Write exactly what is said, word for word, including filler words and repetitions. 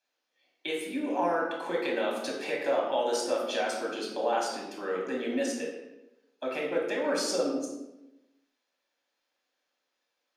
If you aren't quick enough to pick up all the stuff Jasper just blasted through, then you missed it. Okay, but there were some